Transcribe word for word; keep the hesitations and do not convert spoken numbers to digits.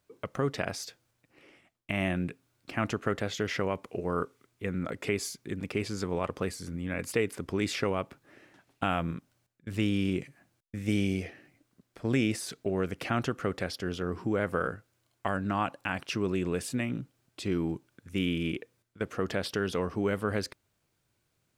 a protest and counter protesters show up, or in a case, in the cases of a lot of places in the United States, the police show up, um, the, the police or the counter protesters or whoever are not actually listening to the, the protesters or whoever has